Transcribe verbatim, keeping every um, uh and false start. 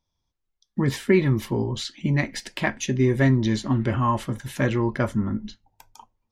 With Freedom Force, he next captured the Avengers on behalf of the federal government.